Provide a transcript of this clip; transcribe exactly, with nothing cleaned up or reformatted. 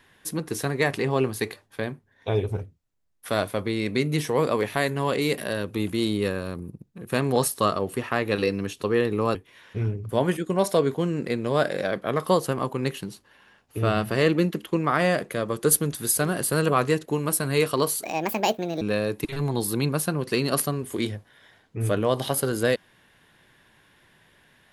بس انت السنه الجايه هتلاقيه هو اللي ماسكها، فاهم؟ ايوه فاهم. ف- فبيدي شعور او ايحاء ان هو ايه، آه، بي بي آه، فاهم، واسطه او في حاجه، لان مش طبيعي اللي هو. امم. فهو مش بيكون واسطه، هو بيكون ان هو علاقات، فاهم، او كونكشنز. امم. فهي البنت بتكون معايا كبارتيسيبنت في السنه السنه اللي بعديها تكون مثلا هي خلاص، آه، مثلا بقت من التيم المنظمين مثلا، وتلاقيني اصلا فوقيها. امم. فاللي هو ده حصل ازاي؟